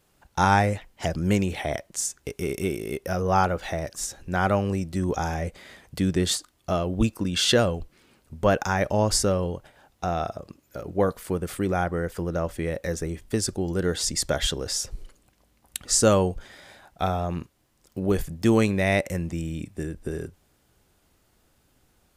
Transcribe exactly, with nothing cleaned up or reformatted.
I have many hats, it, it, it, a lot of hats. Not only do I do this uh, weekly show, but I also uh, work for the Free Library of Philadelphia as a physical literacy specialist. So um, with doing that and the, the, the